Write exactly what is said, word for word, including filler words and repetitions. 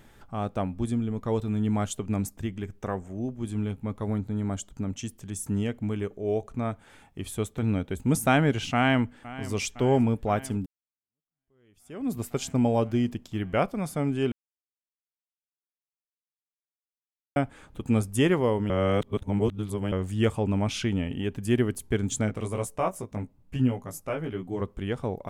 А, там, будем ли мы кого-то нанимать, чтобы нам стригли траву, будем ли мы кого-нибудь нанимать, чтобы нам чистили снег, мыли окна и все остальное. То есть мы сами решаем, за что мы платим. Все у нас достаточно молодые такие ребята, на самом деле. Тут у нас дерево, у меня въехал на машине, и это дерево теперь начинает разрастаться, там пенек оставили, город приехал,